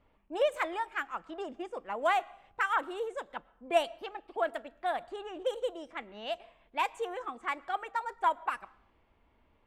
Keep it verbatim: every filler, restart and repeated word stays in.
นี่ฉันเลือกทางออกที่ดีที่สุดแล้วเว้ยทางออกที่ดีที่สุดกับเด็กที่มันควรจะไปเกิดที่ดีที่ที่ดีขนาดนี้และชีวิตของฉันก็ไม่ต้องมาจมปากกับ